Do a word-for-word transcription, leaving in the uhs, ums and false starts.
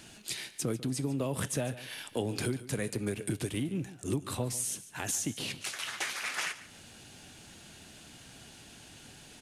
zweitausendachtzehn. Und heute reden wir über ihn, Lukas Hässig.